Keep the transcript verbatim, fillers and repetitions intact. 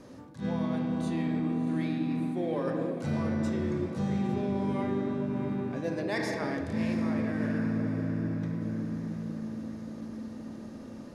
One, two, three, four. One, two, three, four. And then the next time, A minor.